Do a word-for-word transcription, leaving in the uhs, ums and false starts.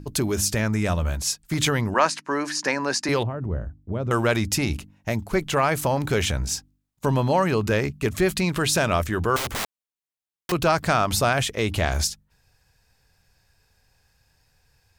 to withstand the elements, featuring rust-proof stainless steel hardware, weather-ready teak, and quick-dry foam cushions. For Memorial Day, get fifteen percent off your Burrow dot com slash ACAST.